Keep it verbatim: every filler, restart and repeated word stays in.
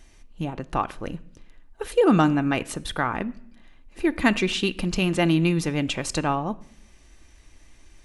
he added thoughtfully. A few among them might subscribe, if your country sheet contains any news of interest at all.